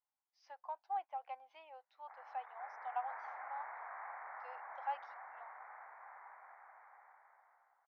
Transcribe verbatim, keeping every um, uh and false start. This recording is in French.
Ce canton était organisé autour de Fayence dans l'arrondissement de Draguignan.